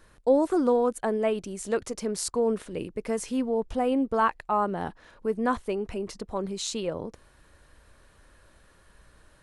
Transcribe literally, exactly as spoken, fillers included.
All the lords and ladies looked at him scornfully because he wore plain black armor with nothing painted upon his shield.